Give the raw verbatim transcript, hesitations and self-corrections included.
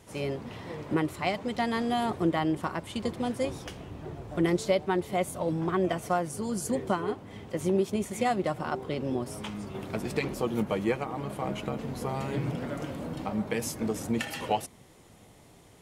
Man feiert miteinander und dann verabschiedet man sich. Und dann stellt man fest, oh Mann, das war so super, dass ich mich nächstes Jahr wieder verabreden muss. Also ich denke, es sollte eine barrierearme Veranstaltung sein. Am besten, dass es nichts kostet.